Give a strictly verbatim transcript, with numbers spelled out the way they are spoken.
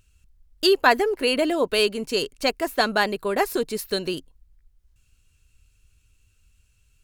ఈ పదం క్రీడలో ఉపయోగించే చెక్క స్తంభాన్ని కూడా సూచిస్తుంది.